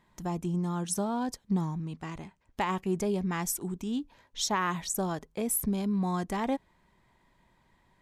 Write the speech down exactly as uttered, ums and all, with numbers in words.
و دینارزاد نام میبره. به عقیده مسعودی شهرزاد اسم مادر